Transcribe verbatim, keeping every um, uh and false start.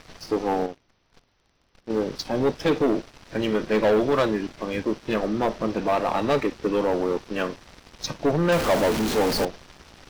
있어서 뭐 잘못해도 아니면 내가 억울한 일 당해도 그냥 엄마 아빠한테 말을 안 하게 되더라고요. 그냥 자꾸 혼날까봐 무서워서.